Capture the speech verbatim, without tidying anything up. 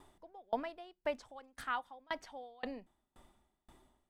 ก็บอกว่าไม่ได้ไปชนเขาเขามาชน